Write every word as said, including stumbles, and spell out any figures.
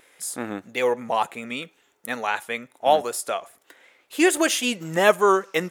Mm-hmm. They were mocking me and laughing, all mm-hmm. this stuff. Here's what she never, in